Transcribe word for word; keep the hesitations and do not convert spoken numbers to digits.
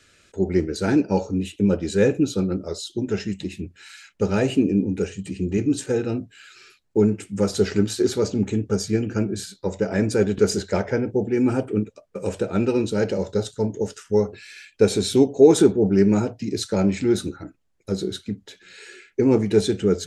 Probleme sein, auch nicht immer dieselben, sondern aus unterschiedlichen Bereichen, in unterschiedlichen Lebensfeldern. Und was das Schlimmste ist, was einem Kind passieren kann, ist auf der einen Seite, dass es gar keine Probleme hat und auf der anderen Seite, auch das kommt oft vor, dass es so große Probleme hat, die es gar nicht lösen kann. Also es gibt immer wieder Situationen,